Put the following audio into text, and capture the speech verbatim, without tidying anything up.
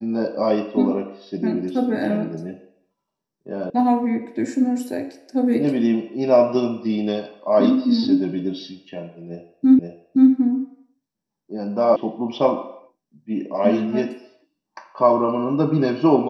ait olarak Hı, hissedebilirsin tabii, evet. kendini. Yani Daha büyük düşünürsek tabii ne ki. bileyim, inandığın dine Hı ait hı. hissedebilirsin kendini. Hı hı hı. Yani daha toplumsal bir Evet. aidiyet kavramının da bir nebze olması